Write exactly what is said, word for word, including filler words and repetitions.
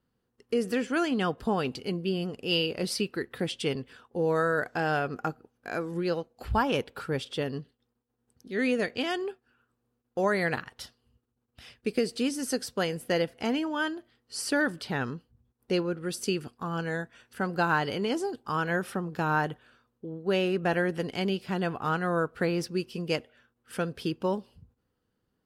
is there's really no point in being a, a secret Christian or um, a, a real quiet Christian. You're either in or you're not. Because Jesus explains that if anyone served him, they would receive honor from God. And isn't honor from God way better than any kind of honor or praise we can get from people?